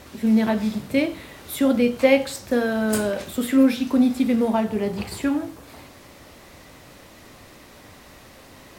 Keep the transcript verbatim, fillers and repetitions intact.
vulnérabilité sur des textes euh, sociologie cognitive et morale de l'addiction,